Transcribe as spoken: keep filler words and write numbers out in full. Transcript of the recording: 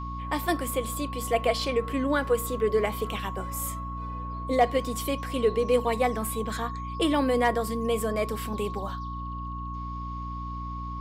afin que celle-ci puisse la cacher le plus loin possible de la fée Carabosse. La petite fée prit le bébé royal dans ses bras et l'emmena dans une maisonnette au fond des bois.